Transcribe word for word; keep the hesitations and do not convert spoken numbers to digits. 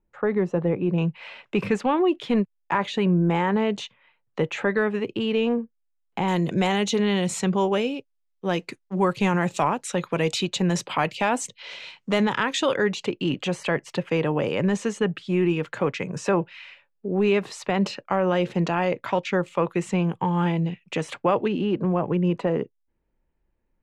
triggers of their eating. Because when we can actually manage the trigger of the eating and manage it in a simple way, like working on our thoughts, like what I teach in this podcast, then the actual urge to eat just starts to fade away. And this is the beauty of coaching. So we have spent our life in diet culture focusing on just what we eat and what we need to